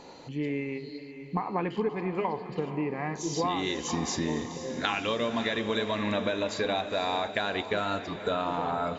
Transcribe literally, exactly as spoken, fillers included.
Ma vale pure per il rock, per dire, eh? Uguale. Sì, sì, sì. Ah, loro magari volevano una bella serata carica, tutta